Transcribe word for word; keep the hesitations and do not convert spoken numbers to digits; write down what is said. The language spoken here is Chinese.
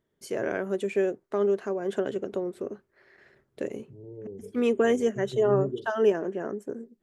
写了，然后就是帮助他完成了这个动作。对，亲密关系还是要商量这样子。